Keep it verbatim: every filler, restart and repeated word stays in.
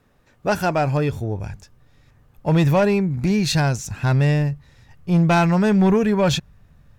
و خبرهای خوب و بد. امیدواریم بیش از همه این برنامه مروری باشه